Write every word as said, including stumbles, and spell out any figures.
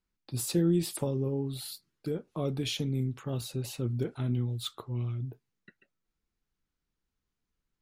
The series follows the auditioning process of the annual squad.